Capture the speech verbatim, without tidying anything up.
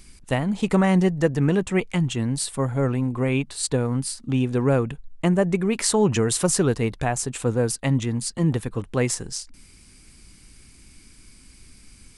Then he commanded that the military engines for hurling great stones leave the road, and that the Greek soldiers facilitate passage for those engines in difficult places.